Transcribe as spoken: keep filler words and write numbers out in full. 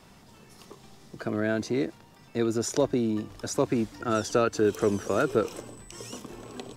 We'll come around here. It was a sloppy, a sloppy uh, start to Problem Fire, but